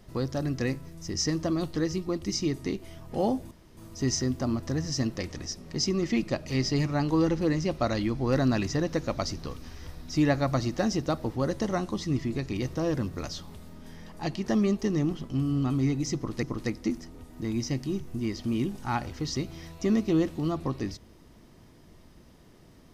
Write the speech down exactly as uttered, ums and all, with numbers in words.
puede estar entre sesenta menos trescientos cincuenta y siete o sesenta más tres, sesenta y tres. ¿Qué significa? Ese es el rango de referencia para yo poder analizar este capacitor. Si la capacitancia está por fuera de este rango, significa que ya está de reemplazo. Aquí también tenemos una medida que dice Protect, Protected, le dice aquí diez mil A F C, tiene que ver con una protección